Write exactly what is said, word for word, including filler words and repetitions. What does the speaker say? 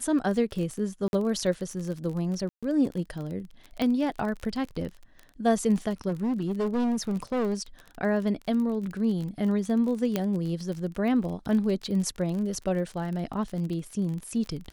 some other cases, the lower surfaces of the wings are brilliantly colored and yet are protective. Thus, in Thecla ruby, the wings, when closed, are of an emerald green and resemble the young leaves of the bramble on which, in spring, this butterfly may often be seen seated.